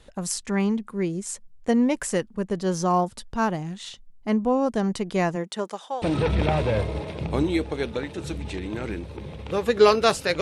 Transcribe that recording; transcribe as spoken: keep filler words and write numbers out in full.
of strained grease, then mix it with the dissolved potash and boil them together till the whole... Oni opowiadali to, co widzieli na rynku. No wygląda z tego